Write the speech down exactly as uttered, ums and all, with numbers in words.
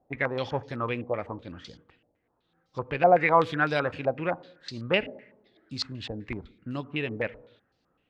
Chica de ojos que no ven, corazón que no siente. Cospedal ha llegado al final de la legislatura sin ver y sin sentir. No quieren ver.